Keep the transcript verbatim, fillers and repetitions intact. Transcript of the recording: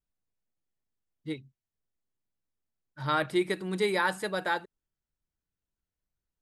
ठीक। हाँ ठीक है, तो मुझे याद से बता दे।